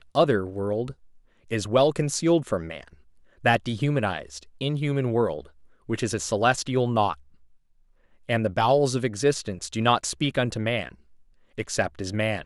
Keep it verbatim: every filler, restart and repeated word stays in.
other world is well concealed from man, that dehumanized, inhuman world, which is a celestial naught. And the bowels of existence do not speak unto man, except as man.